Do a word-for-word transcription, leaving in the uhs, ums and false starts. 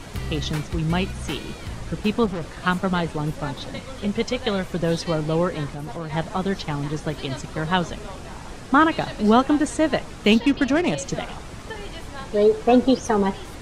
patients we might see for people who have compromised lung function, in particular for those who are lower income or have other challenges like insecure housing. Monica, welcome to Civic. Thank you for joining us today. Great. Thank you so much.